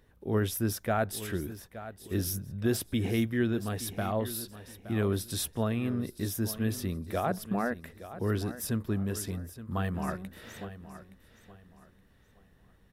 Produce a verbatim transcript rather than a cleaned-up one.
Or is this God's truth? Is this behavior that my spouse, you know, is displaying, is this missing God's mark, or is it simply missing my mark?